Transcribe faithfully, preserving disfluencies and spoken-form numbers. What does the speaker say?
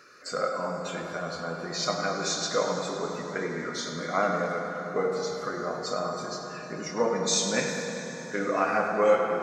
on two thousand A D. Somehow this has got onto Wikipedia or something. I only ever worked as a freelance artist. It was Robin Smith, who I have worked with.